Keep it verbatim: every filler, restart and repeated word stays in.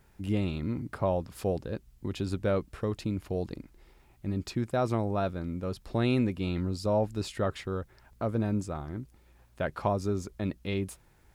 game called Fold It, which is about protein folding. And in two thousand eleven, those playing the game resolved the structure of an enzyme that causes an AIDS